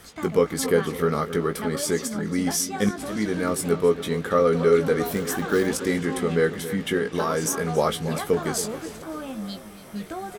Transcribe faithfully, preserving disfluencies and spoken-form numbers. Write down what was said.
The book is scheduled for an October twenty-sixth release. In a tweet announcing the book, Giancarlo noted that he thinks the greatest danger to America's future lies in Washington's focus